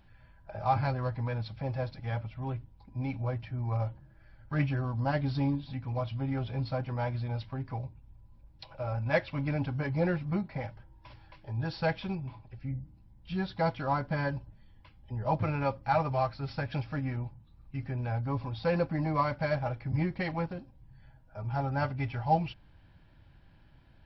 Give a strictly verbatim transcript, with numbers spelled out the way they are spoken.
I highly recommend it. It's a fantastic app. It's a really neat way to uh, read your magazines. You can watch videos inside your magazine. That's pretty cool. Uh, next, we get into Beginner's Boot Camp. In this section, if you just got your iPad and you're opening it up out of the box, this section's for you. You can uh, go from setting up your new iPad, how to communicate with it, um, how to navigate your home